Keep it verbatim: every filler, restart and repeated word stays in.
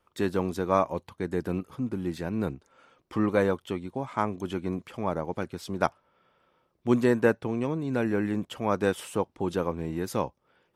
국제정세가 어떻게 되든 흔들리지 않는 불가역적이고 항구적인 평화라고 밝혔습니다. 문재인 대통령은 이날 열린 청와대 수석 보좌관 회의에서